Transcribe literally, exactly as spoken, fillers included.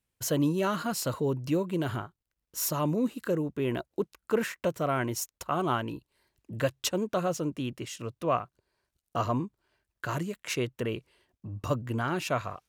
विश्वसनीयाः सहोद्योगिनः सामूहिकरूपेण उत्कृष्टतराणि स्थानानि गच्छन्तः सन्ति इति श्रुत्वा अहं कार्यक्षेत्रे भग्नाशः।